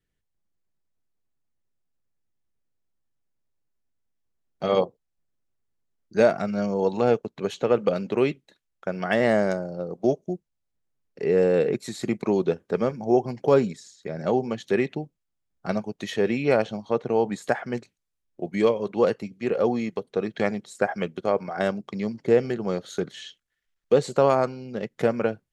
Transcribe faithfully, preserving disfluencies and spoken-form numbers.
اه، لا انا والله كنت بشتغل باندرويد. كان معايا بوكو آه، اكس ثري برو ده، تمام. هو كان كويس يعني اول ما اشتريته. انا كنت شاريه عشان خاطر هو بيستحمل وبيقعد وقت كبير قوي، بطاريته يعني بتستحمل، بتقعد معايا ممكن يوم كامل وما يفصلش. بس طبعا الكاميرا